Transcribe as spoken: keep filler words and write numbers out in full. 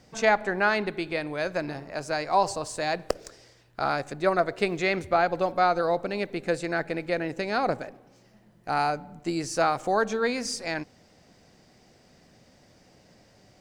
Chapter nine to begin with, and as I also said, uh, if you don't have a King James Bible, don't bother opening it because you're not going to get anything out of it. Uh, these uh, forgeries and